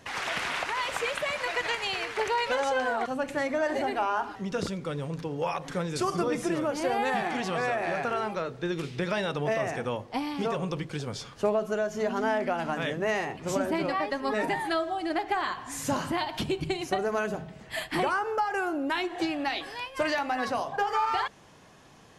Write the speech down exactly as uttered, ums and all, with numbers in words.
審査員の方に伺いましょう。佐々木さんいかがでしたか？見た瞬間に本当わーって感じでちょっとびっくりしましたよね。びっくりしました。やたらなんか出てくるでかいなと思ったんですけど、見て本当びっくりしました。正月らしい華やかな感じでね。審査員の方も複雑な思いの中、さあ聞いてみます。それでは参りましょう。頑張るナインティナイン。それじゃあ参りましょう。どうぞ。